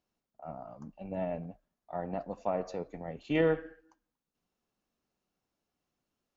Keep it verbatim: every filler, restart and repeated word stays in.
Um, and then our Netlify token right here.